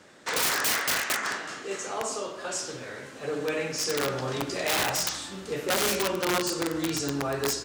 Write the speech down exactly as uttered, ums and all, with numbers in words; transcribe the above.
It's also customary at a wedding ceremony to ask if anyone knows of a reason why this